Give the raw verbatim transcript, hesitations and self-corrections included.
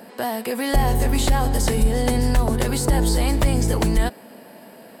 back. Every laugh, every shout, that's a healing note. Every step saying things that we never